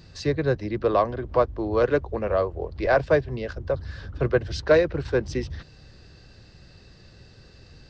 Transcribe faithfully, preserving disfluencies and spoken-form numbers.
seker dat hierdie belangrike pad behoorlik onderhou word. Die R vyfennegentig verbind verskeie provinsies